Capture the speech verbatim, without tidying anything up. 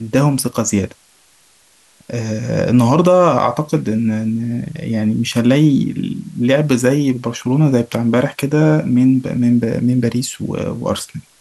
اداهم ثقة زيادة. آه النهاردة أعتقد إن إن يعني مش هنلاقي لعب زي برشلونة زي بتاع امبارح كده من من من باريس و- وأرسنال.